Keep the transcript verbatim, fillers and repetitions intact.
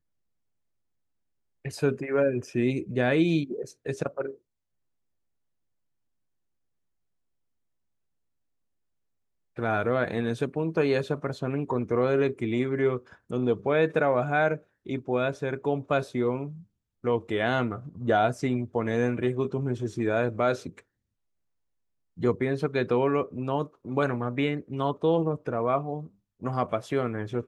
Eso te iba a decir. Ya ahí, es- esa parte. Claro, en ese punto ya esa persona encontró el equilibrio donde puede trabajar y puede hacer con pasión lo que ama, ya sin poner en riesgo tus necesidades básicas. Yo pienso que todo lo, no, bueno, más bien, no todos los trabajos nos apasionan, eso